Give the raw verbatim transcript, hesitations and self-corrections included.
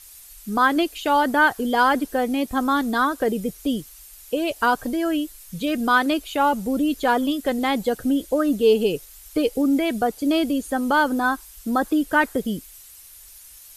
मानेकशॉ दा इलाज करने थमां नांह् करी दित्ती, एह् आखदे होई जे मानेकशॉ बुरी चाल्लीं कन्नै जख्मी होई गे हे ते उं'दे बचने दी संभावना मती घट्ट ही।